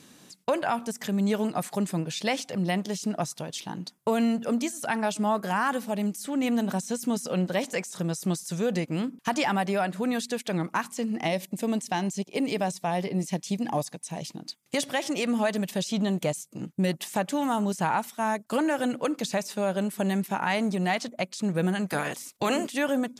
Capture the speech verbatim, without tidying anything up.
Und auch Diskriminierung aufgrund von Geschlecht im ländlichen Ostdeutschland. Und um dieses Engagement gerade vor dem zunehmenden Rassismus und Rechtsextremismus zu würdigen, hat die Amadeo-Antonio-Stiftung am achtzehnten elften fünfundzwanzig in Eberswalde Initiativen ausgezeichnet. Wir sprechen eben heute mit verschiedenen Gästen. Mit Fatouma Musa Afra, Gründerin und Geschäftsführerin von dem Verein United Action Women and Girls. Und Jurymitglied